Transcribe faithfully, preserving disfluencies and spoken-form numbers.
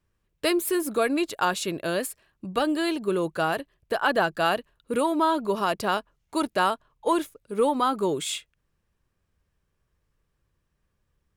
تٔمۍ سٕنٛز گۄڈٕنِچ آشینۍ ٲس بنگٲلۍ گلوکار تہٕ اداکار روما گُہا ٹھا کُرتا عرف روما گھوش۔